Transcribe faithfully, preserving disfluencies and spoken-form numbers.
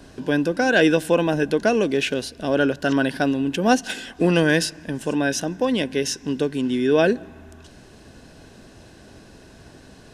Pueden tocar, hay dos formas de tocarlo que ellos ahora lo están manejando mucho más. Uno es en forma de zampoña, que es un toque individual.